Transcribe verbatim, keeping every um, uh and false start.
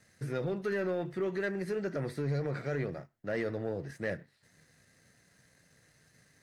ですね、本当にあの、プログラミングするんだったらもう数百万かかるような内容のものですね。